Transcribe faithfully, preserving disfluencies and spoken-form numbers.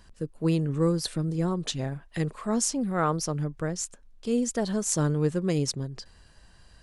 The queen rose from the armchair and, crossing her arms on her breast, gazed at her son with amazement.